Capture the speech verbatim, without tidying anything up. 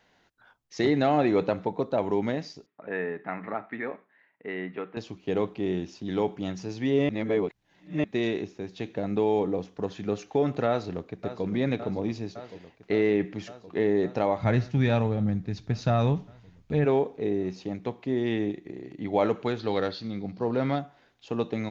Sí, no, digo, tampoco te abrumes eh, tan rápido. Eh, yo te sugiero que si lo pienses bien, en vivo, te estés checando los pros y los contras de lo que te conviene, como dices. Eh, pues eh, trabajar y estudiar obviamente es pesado, pero eh, siento que eh, igual lo puedes lograr sin ningún problema. Solo tengo